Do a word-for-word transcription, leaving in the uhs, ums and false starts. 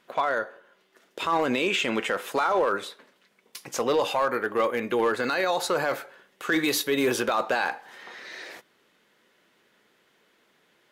require pollination, which are flowers, it's a little harder to grow indoors. And I also have previous videos about that.